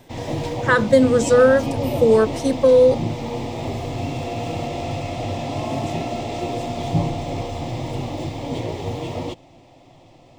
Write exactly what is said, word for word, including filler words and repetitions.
have been reserved for people